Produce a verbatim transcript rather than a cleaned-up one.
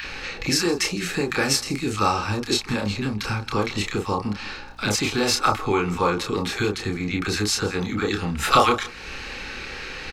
Diese tiefe geistige Wahrheit ist mir an jenem Tag deutlich geworden, als ich Les abholen wollte und hörte, wie die Besitzerin über ihren verrückten